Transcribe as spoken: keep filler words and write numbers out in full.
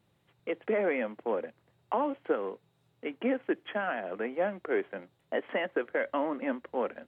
It's very important. Also, it gives a child, a young person, a sense of her own importance.